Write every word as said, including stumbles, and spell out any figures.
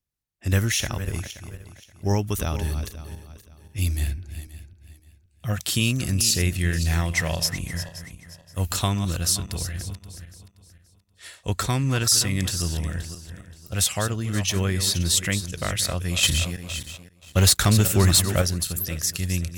and ever shall be, world without end. Amen. Our King and Savior now draws near. O come, let us adore him. O come, let us sing unto the Lord. Let us heartily rejoice in the strength of our salvation. Let us come before his presence with thanksgiving